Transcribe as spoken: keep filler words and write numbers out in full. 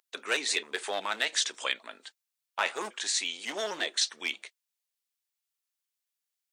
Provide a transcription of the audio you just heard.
the grazing before my next appointment. I hope to see you all next week.